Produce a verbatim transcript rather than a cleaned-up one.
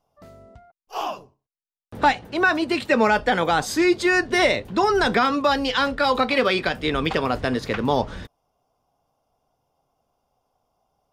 はい、今見てきてもらったのが、水中でどんな岩盤にアンカーをかければいいかっていうのを見てもらったんですけども、